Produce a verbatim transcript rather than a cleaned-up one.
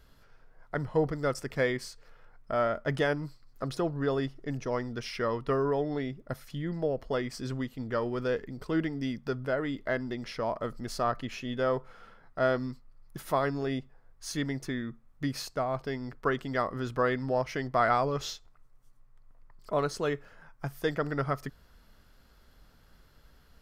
I'm hoping that's the case. Uh, again, I'm still really enjoying the show. There are only a few more places we can go with it, including the, the very ending shot of Misaki Shido um, finally seeming to be starting, breaking out of his brainwashing by Alice. Honestly, I think I'm going to have to